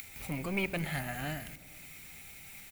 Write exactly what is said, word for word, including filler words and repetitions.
ผมก็มีปัญหา